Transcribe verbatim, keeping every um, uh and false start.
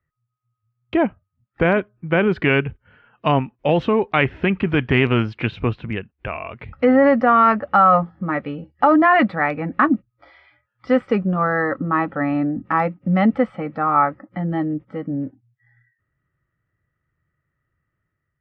Yeah, that that is good. Um, also, I think the Deva is just supposed to be a dog. Is it a dog? Oh, might be. Oh, not a dragon. I'm just ignore my brain. I meant to say dog and then didn't.